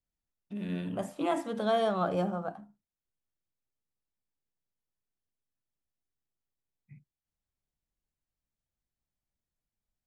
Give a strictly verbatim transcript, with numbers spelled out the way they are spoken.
مم. بس في ناس بتغير رأيها بقى.